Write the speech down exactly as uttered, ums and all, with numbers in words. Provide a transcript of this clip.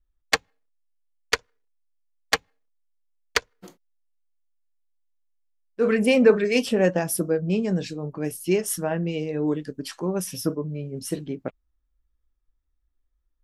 Добрый день, добрый вечер. Это «Особое мнение» на Живом Гвозде. С вами Ольга Бычкова с особым мнением Сергей Пархоменко.